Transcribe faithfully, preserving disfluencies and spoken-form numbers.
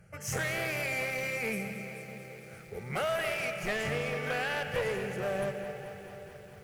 Tree, well, money came, my days left.